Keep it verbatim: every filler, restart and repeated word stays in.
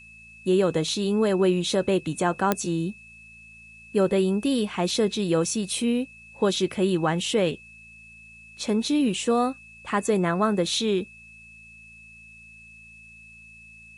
也有的是因为卫浴设备比较高级。有的营地还设置游戏区，或是可以玩水。陈之宇说，他最难忘的是